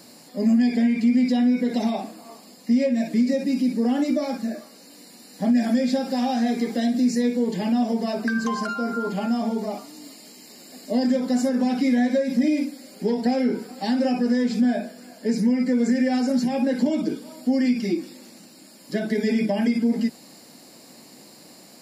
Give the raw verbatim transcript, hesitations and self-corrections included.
उन्होंने कहीं TV channel पे कहा कि ये बीजेपी की पुरानी बात है, हमने हमेशा कहा है कि पैंतीस ए को उठाना होगा, तीन सौ सत्तर को उठाना होगा, और जो कसर बाकी रह गई थी वो कल आंध्र प्रदेश में इस मुल्क के वजीर आजम साहब ने खुद पूरी की, जबकि मेरी बांडीपुर की